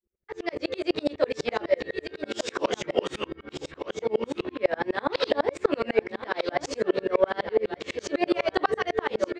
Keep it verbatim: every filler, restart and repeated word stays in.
直々に取り調べる。しかしボス、しかしボス。いや、なんだいそのネクタイは趣味の悪い。シベリアへ飛ばされたいの。シベ